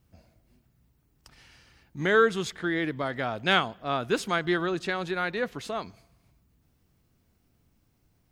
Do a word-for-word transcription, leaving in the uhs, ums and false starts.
Marriage was created by God. Now, uh, this might be a really challenging idea for some.